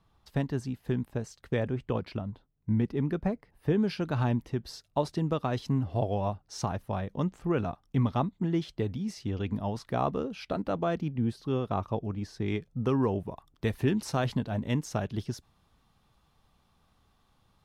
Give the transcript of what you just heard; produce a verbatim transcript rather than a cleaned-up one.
Fantasy-Filmfest quer durch Deutschland. Mit im Gepäck filmische Geheimtipps aus den Bereichen Horror, Sci-Fi und Thriller. Im Rampenlicht der diesjährigen Ausgabe stand dabei die düstere Rache-Odyssee The Rover. Der Film zeichnet ein endzeitliches